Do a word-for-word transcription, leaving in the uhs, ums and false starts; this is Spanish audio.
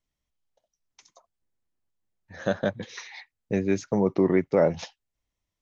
Ese es como tu ritual.